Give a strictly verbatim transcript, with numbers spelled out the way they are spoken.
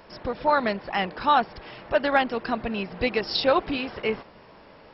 performance and cost, but the rental company's biggest showpiece is